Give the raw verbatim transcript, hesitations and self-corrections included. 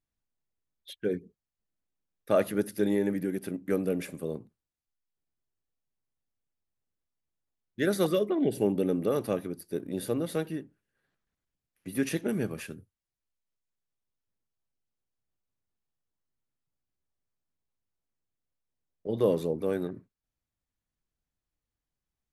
Şey, takip ettiklerine yeni video getir göndermiş mi falan. Biraz azaldı ama son dönemde ha, takip ettikleri. İnsanlar sanki video çekmemeye başladı. O da azaldı aynen.